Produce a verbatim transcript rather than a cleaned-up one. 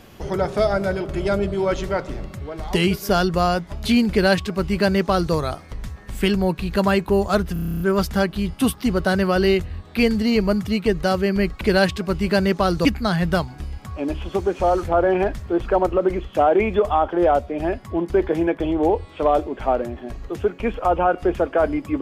तेईस साल बाद चीन के राष्ट्रपति का नेपाल दौरा। फिल्मों की कमाई को अर्थव्यवस्था की चुस्ती बताने वाले केंद्रीय मंत्री के दावे में कि राष्ट्रपति का नेपाल दौरा कितना है दम। एन एस एस ओ पे सवाल उठा रहे हैं तो इसका मतलब है कि सारी जो आंकड़े आते हैं उन पे कहीं न कहीं वो सवाल उठा रहे हैं। तो फिर किस आधार पे सरकार नीति